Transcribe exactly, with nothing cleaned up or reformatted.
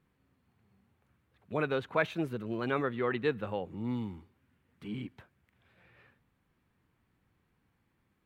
One of those questions that a number of you already did the whole, mmm, deep.